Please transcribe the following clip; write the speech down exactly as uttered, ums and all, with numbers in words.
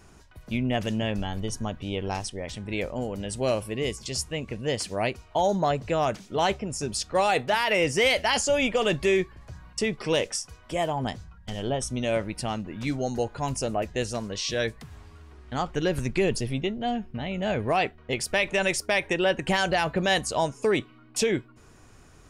You never know, man. This might be your last reaction video. Oh, and as well, if it is, just think of this, right? Oh my god. Like and subscribe. That is it. That's all you gotta do. Two clicks. Get on it. And it lets me know every time that you want more content like this on the show. And I'll deliver the goods. If you didn't know, now you know. Right. Expect the unexpected. Let the countdown commence on three, two,